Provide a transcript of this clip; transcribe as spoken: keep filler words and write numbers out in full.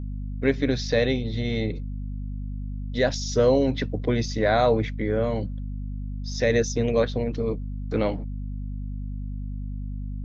Prefiro série de, de ação, tipo policial, espião. Série assim, não gosto muito, muito não.